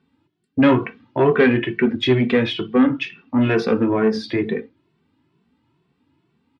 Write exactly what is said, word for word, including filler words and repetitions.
Note: all credited to the Jimmy Castor Bunch unless otherwise stated.